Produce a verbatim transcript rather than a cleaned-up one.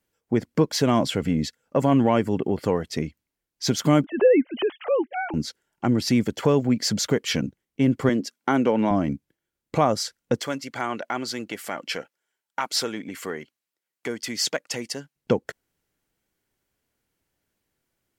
with books and arts reviews of unrivaled authority. Subscribe today for just twelve pounds and receive a twelve-week subscription in print and online, plus a twenty pounds Amazon gift voucher, absolutely free. Go to spectator dot com.